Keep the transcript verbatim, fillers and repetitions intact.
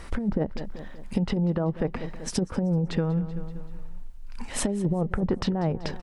Print it, continued Elphick, still clinging to him. Say you won't print it tonight.